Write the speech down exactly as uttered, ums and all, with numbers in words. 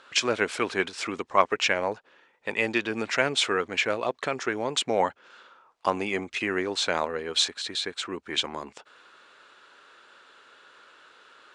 which letter filtered through the proper channel and ended in the transfer of Michelle upcountry once more on the imperial salary of sixty-six rupees a month.